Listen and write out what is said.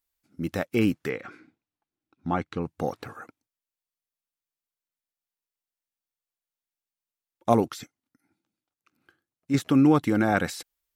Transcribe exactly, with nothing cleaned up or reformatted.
Mitä ei tee. Michael Porter. Aluksi. Istun nuotion ääressä